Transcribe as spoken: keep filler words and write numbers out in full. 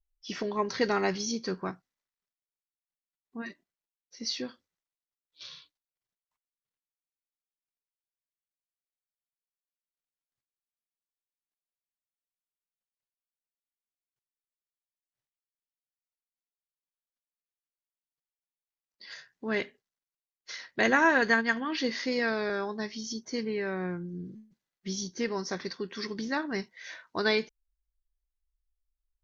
qui font rentrer dans la visite, quoi. Ouais, c'est sûr. Ouais. Ben là, euh, dernièrement, j'ai fait, euh, on a visité les, euh, visité, bon, ça fait trop- toujours bizarre, mais on a été